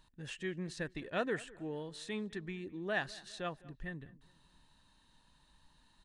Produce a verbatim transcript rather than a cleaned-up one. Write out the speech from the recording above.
The students at the other school seemed to be less self-dependent.